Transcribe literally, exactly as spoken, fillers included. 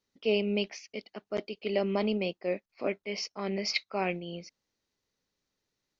game makes it a particular moneymaker for dishonest carnies.